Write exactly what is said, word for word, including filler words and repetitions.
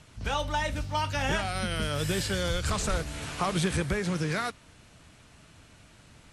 Wel blijven plakken, hè? Ja, ja, ja. Deze gasten houden zich bezig met de raad.